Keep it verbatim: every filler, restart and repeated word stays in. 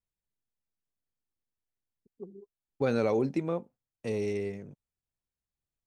Bueno, la última, eh,